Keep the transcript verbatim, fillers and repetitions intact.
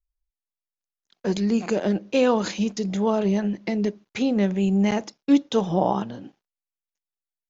It like in eeuwichheid te duorjen en de pine wie net út te hâlden.